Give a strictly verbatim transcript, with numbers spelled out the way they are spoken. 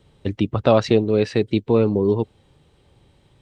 El tipo estaba haciendo ese tipo de modus